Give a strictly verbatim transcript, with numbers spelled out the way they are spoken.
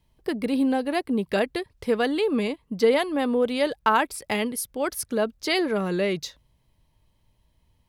गृहनगरक निकट थेवल्लीमे जयन memorial arts and sports club चलि रहल अछि।